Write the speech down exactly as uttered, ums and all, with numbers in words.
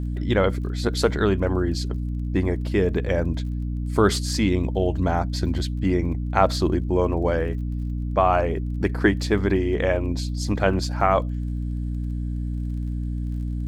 You know, such early memories of being a kid and first seeing old maps and just being absolutely blown away by the creativity and sometimes how